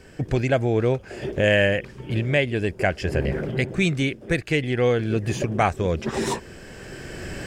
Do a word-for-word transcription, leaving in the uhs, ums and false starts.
gruppo di lavoro eh, il meglio del calcio italiano, e quindi perché gli l'ho disturbato oggi?